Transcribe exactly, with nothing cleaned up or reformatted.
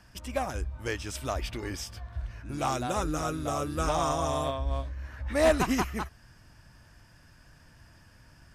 Ist egal, welches Fleisch du isst. La la la la la. Merlin.